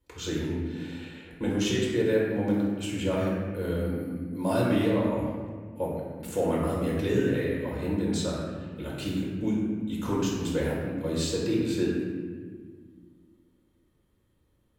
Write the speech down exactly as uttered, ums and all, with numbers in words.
på scenen. Men hos Shakespeare, der må man, synes jeg, øh, meget mere, og, og får man meget mere glæde af at henvende sig, eller kigge ud i kunstens verden, og i særdeleshed